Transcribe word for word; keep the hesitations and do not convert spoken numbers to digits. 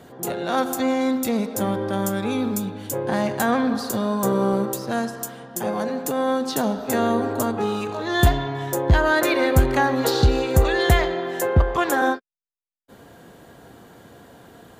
Your loving it totally me. I am so obsessed. I want to chop your kobe. Ule, nobody de wakamishi. Ule, open up.